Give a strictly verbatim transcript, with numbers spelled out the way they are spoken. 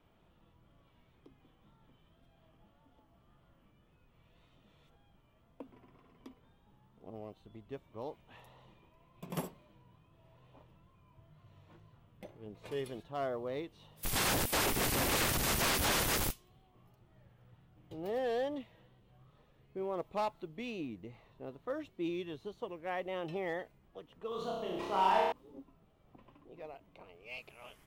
One wants to be difficult. I've been saving tire weights. And then we want to pop the bead. Now the first bead is this little guy down here, which goes up inside. You gotta kind of yank on it.